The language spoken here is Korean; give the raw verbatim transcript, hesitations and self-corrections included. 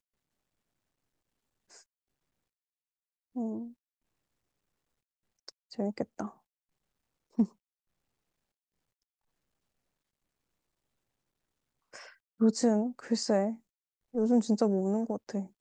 음. 재밌겠다. 요즘, 글쎄. 요즘 진짜 모르는 것 같아.